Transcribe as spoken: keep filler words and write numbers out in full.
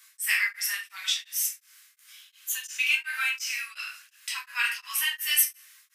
set represent functions. So to begin, we're going to talk about a couple sentences